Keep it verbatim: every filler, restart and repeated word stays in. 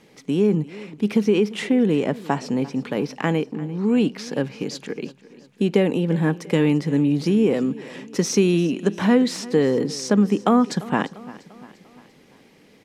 to the inn because it is truly a fascinating place and it reeks of history. You don't even have to go into the museum to see the posters, some of the artefacts.